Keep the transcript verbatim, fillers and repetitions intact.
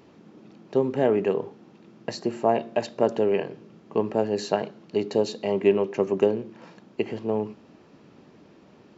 Domperidone Actified Expectorant Guaiphenesin Linctus and Gyno Travogen